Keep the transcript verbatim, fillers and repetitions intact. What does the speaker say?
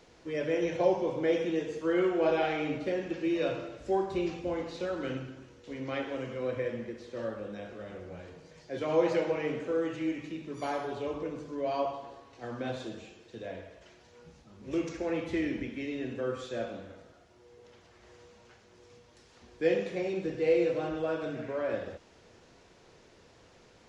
we have any hope of making it through what I intend to be a fourteen-point sermon, we might want to go ahead and get started on that right away. As always, I want to encourage you to keep your Bibles open throughout our message today. Luke twenty-two, beginning in verse seven. Then came the day of unleavened bread,